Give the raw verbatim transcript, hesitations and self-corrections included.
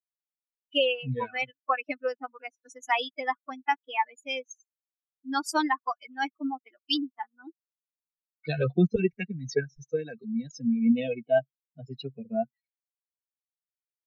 que yeah. comer, por ejemplo, esa hamburguesa. Entonces ahí te das cuenta que a veces no son las co- no es como te lo pintan, ¿no? Claro, justo ahorita que mencionas esto de la comida, se me viene ahorita, me has hecho acordar.